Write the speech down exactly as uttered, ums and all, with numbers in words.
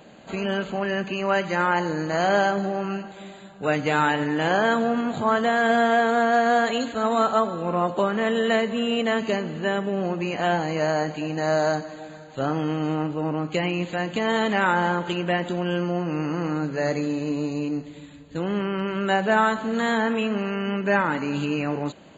في الفلك وجعلناهم وجعلناهم خلائف وأغرقنا الذين كذبوا بآياتنا فانظر كيف كان عاقبة المنذرين ثم بعثنا من بعده رسلا